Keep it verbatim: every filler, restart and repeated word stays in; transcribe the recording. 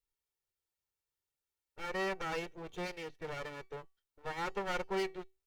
अरे भाई पूछो ही नहीं इसके बारे में, तो वहां तो हर कोई